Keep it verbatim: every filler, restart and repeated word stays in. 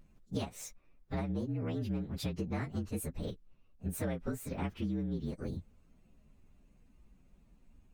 Yes, but I made an arrangement which I did not anticipate, and so I posted after you immediately.